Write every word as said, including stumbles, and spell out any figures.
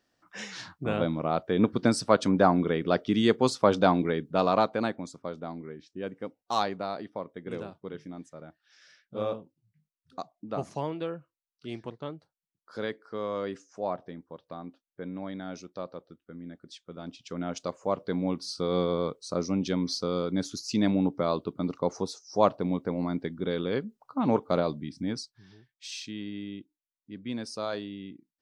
Da. Avem rate, nu putem să facem downgrade. La chirie poți să faci downgrade, dar la rate n-ai cum să faci downgrade, știi? Adică ai, dar e foarte greu da. cu refinanțarea. Uh, uh, da. Co-founder e important? Cred că e foarte important. Pe noi ne-a ajutat, atât pe mine cât și pe Dan Ciceu, ne-a ajutat foarte mult să, să ajungem să ne susținem unul pe altul, pentru că au fost foarte multe momente grele, ca în oricare alt business, uh-huh. și e bine să ai